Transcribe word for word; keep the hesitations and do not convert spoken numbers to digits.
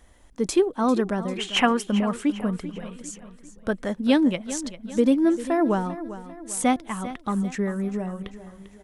The two elder brothers chose the more frequented ways, but the youngest, bidding them farewell, set out on the dreary road.